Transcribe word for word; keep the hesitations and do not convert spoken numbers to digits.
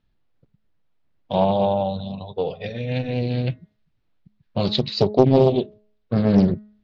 ああ、なるほど。へえ。まあ、ちょっとそこも、うん。